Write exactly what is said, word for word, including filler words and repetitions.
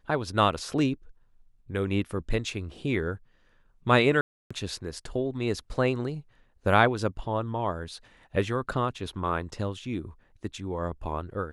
I was not asleep. No need for pinching here. My inner consciousness told me as plainly that I was upon Mars as your conscious mind tells you that you are upon Earth.